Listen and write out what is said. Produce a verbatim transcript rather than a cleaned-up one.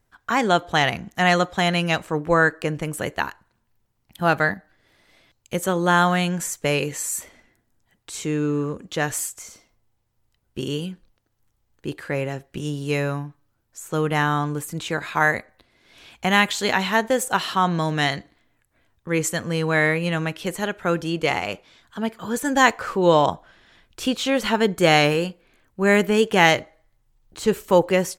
I love planning, and I love planning out for work and things like that. However, it's allowing space to just be, be creative, be you, slow down, listen to your heart. And actually, I had this aha moment recently where, you know, my kids had a Pro D day. I'm like, oh, isn't that cool? Teachers have a day where they get to focus